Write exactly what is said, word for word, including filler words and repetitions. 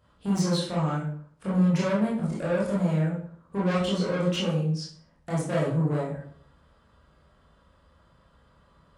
He goes far, from the enjoyment of the earth and air, who watches o'er the chains, as they who wear.